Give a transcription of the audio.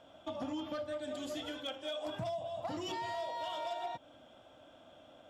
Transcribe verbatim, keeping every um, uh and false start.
दरूद पढ़ते कंजूसी क्यों करते हो? उठो दरूद पढ़ो।